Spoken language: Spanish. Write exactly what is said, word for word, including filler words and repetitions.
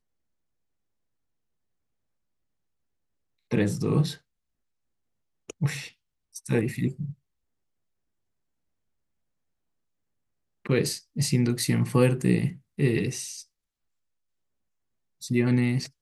Tres, dos. Uy, está difícil. Pues es inducción fuerte, es opciones.